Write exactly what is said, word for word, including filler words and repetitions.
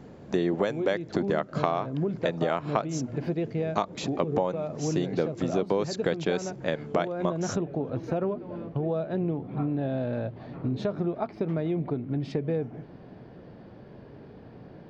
They went back to their car, and their hearts ached upon seeing the visible scratches and bite marks. هو أنه نشغلوا أكثر ما يمكن من الشباب